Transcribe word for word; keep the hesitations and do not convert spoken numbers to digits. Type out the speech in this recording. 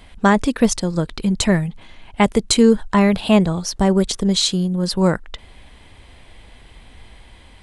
Monte Cristo looked in turn at the two iron handles by which the machine was worked.